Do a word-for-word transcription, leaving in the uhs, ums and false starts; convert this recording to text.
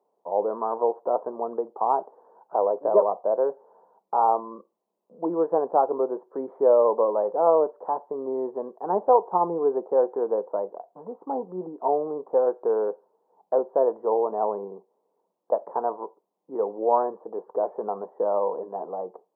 all their Marvel stuff in one big pot. I like that yep. a lot better. Um, we were kind of talking about this pre-show about like, oh, it's casting news, and, and I felt Tommy was a character that's like, this might be the only character outside of Joel and Ellie that kind of, you know, warrants a discussion on the show in that, like,